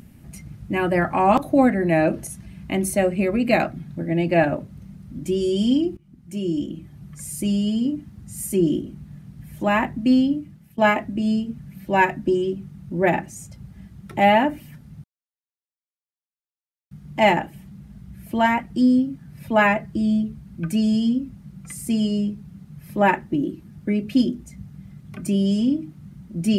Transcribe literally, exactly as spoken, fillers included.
Now they're all quarter notes, and so here we go. We're going to go D, D, C, C, flat B, flat B, flat B, rest. F, F, flat E, flat E, D, C, flat B. Repeat. D, D.